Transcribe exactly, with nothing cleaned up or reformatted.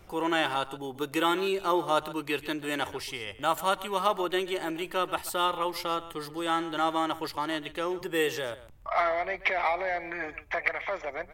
کۆڕۆنای هاتبوو بگرانی ئەو هاتبوو گرتن دوێ نەخۆشیە نافهاتی وەها بۆ دەنگی ئەمریکا بەحسا ڕەوشە توشبوویان دناوە نەخۆشخانەیە دکە و دبێژە ئەوانەی کە ئاڵیان تەنگە نەفەس دەبن